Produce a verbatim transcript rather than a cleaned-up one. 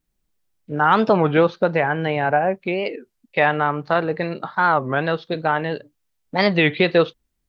नाम तो मुझे उसका ध्यान नहीं आ रहा है कि क्या नाम था, लेकिन हाँ मैंने उसके गाने मैंने देखे थे।